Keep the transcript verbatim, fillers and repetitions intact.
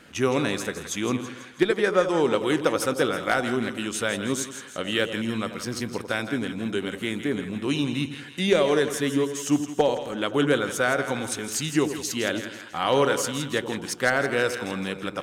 John, a esta canción, ya le había dado la vuelta bastante a la radio en aquellos años, había tenido una presencia importante en el mundo emergente, en el mundo indie, y ahora el sello Sub Pop la vuelve a lanzar como sencillo oficial, ahora sí, ya con descargas, con eh, plataformas